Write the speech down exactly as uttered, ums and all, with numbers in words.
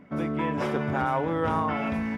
begins to power on.